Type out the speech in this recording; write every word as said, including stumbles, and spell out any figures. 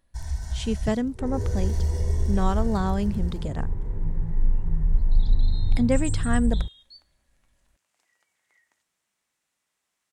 She fed him from a plate, not allowing him to get up. And every time the